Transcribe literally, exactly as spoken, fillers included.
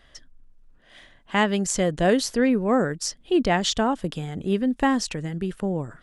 Having said those three words, he dashed off again even faster than before.